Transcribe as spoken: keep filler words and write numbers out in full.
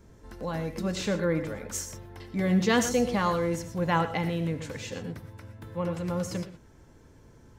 like with sugary drinks. You're ingesting calories without any nutrition. One of the most important